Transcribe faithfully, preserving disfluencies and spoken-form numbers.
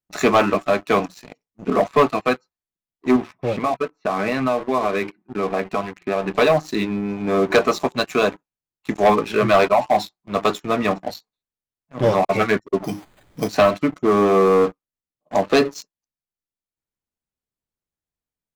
très mal leur réacteur, donc c'est de leur faute en fait. Et au Fukushima, ouais. en fait, ça n'a rien à voir avec le réacteur nucléaire défaillant, c'est une catastrophe naturelle qui ne pourra jamais arriver en France. On n'a pas de tsunami en France. On n'en aura jamais pour le coup. Donc c'est un truc, euh, en fait,